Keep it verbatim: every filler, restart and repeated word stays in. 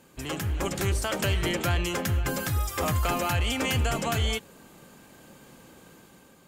उठ सटैले बानी अकवारी में दबाई।